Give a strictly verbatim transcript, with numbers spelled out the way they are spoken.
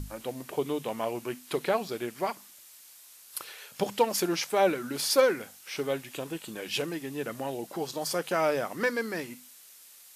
dans mon prono, dans ma rubrique Tocard, vous allez le voir. Pourtant, c'est le cheval, le seul cheval du Quintet qui n'a jamais gagné la moindre course dans sa carrière. Mais, mais, mais,